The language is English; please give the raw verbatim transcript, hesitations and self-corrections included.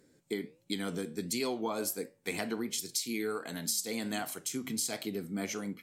It, you know, the, the deal was that they had to reach the tier and then stay in that for two consecutive measuring